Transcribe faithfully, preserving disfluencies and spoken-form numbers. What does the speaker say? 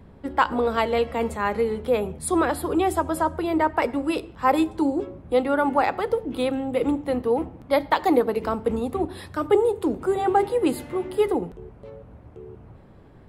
tak menghalalkan cara, geng. So maksudnya siapa-siapa yang dapat duit hari tu, yang diorang buat apa tu, game badminton tu, dan takkan daripada company tu. Company tu ke yang bagi weh sepuluh K tu?